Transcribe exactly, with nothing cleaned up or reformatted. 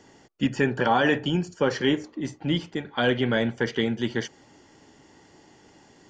Die zentrale Dienstvorschrift ist nicht in allgemein verständlicher Sprache.